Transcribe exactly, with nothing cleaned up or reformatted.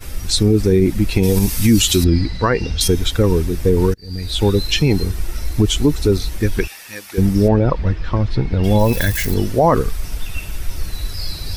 As soon as they became used to the brightness, they discovered that they were in a sort of chamber which looked as if it had been worn out by constant and long action of water.